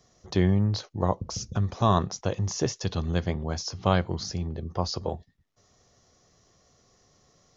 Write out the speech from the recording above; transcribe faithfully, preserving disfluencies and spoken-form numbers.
Dunes, rocks, and plants that insisted on living where survival seemed impossible.